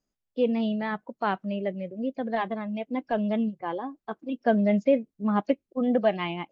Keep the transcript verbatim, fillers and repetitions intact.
कि नहीं मैं आपको पाप नहीं लगने दूंगी, तब राधा रानी ने अपना कंगन निकाला, अपने कंगन से वहां पे कुंड बनाया,